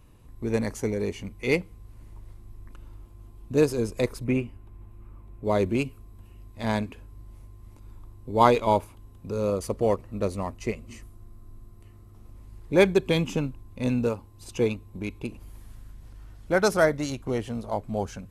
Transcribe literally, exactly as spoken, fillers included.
with an acceleration a. This is x b, y b, and y of the support does not change. Let the tension in the string be T. Let us write the equations of motion